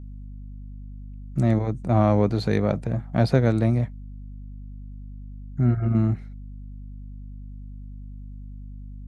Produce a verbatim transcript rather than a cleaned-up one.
नहीं वो, हाँ वो तो सही बात है, ऐसा कर लेंगे। हम्म।